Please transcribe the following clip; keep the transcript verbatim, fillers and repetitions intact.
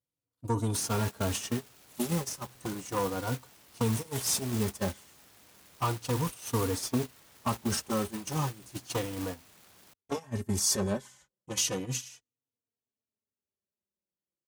Bugün sana karşı iyi hesap görücü olarak kendi nefsin yeter. Ankebut suresi altmış dördüncü ayet-i kerime. Eğer bilseler yaşayış,